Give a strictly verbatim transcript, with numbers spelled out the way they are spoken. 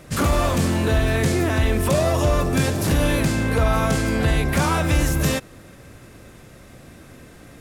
Kom deg heim for å betrygge meg. Hva hvis